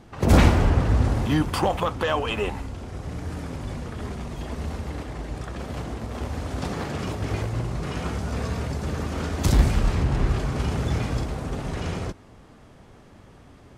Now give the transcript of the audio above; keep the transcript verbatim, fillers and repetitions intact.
You proper belted him.